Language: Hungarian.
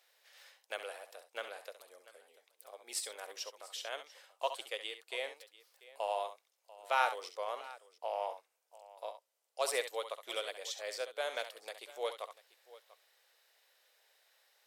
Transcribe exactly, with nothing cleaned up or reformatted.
Nem lehetett, nem lehetett nagyon könnyű. A misszionáriusoknak sem, akik egyébként a városban a, a, azért voltak különleges helyzetben, mert hogy nekik voltak